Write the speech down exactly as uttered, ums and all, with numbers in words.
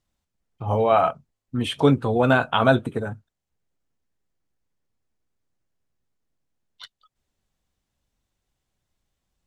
هو مش كنت، هو انا عملت كده.